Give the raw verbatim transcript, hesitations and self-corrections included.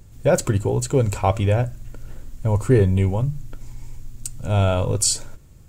Yeah, that's pretty cool. Let's go ahead and copy that, and we'll create a new one. Uh, let's